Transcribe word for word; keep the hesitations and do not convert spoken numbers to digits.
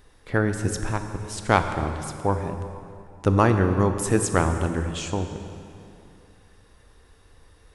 carries his pack with a strap round his forehead. The miner ropes his round under his shoulder.